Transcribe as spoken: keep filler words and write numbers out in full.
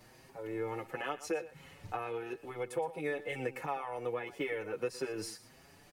however you want to pronounce it. Uh, we were talking in the car on the way here that this is